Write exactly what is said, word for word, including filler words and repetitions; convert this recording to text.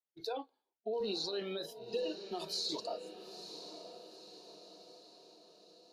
ur neẓri ma tedder neɣ tesselqaf.